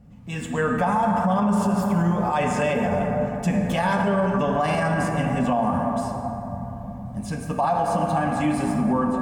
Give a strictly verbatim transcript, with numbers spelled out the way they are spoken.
is where God promises through Isaiah to gather the lambs in his arms. And since the Bible sometimes uses the words